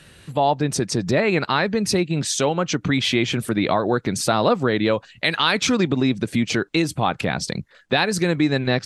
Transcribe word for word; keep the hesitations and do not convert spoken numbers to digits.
evolved into today, and I've been taking so much appreciation for the artwork and style of radio, and I truly believe the future is podcasting. That is going to be the next